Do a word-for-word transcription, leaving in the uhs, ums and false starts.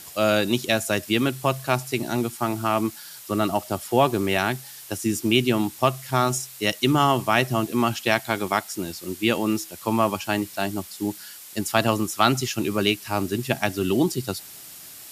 äh, nicht erst seit wir mit Podcasting angefangen haben, sondern auch davor gemerkt, dass dieses Medium Podcast ja immer weiter und immer stärker gewachsen ist und wir uns, da kommen wir wahrscheinlich gleich noch zu, in zwanzig zwanzig schon überlegt haben, sind wir, also lohnt sich das